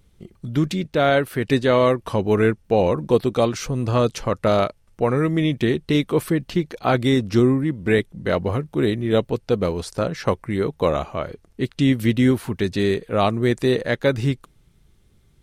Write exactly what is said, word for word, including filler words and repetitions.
দুটি টায়ার ফেটে যাওয়ার খবরের পর গতকাল সন্ধ্যা ছটা পনেরো মিনিটে টেক অফের ঠিক আগে জরুরি ব্রেক ব্যবহার করে নিরাপত্তা ব্যবস্থা সক্রিয় করা হয়। একটি ভিডিও ফুটেজে রানওয়েতে একাধিক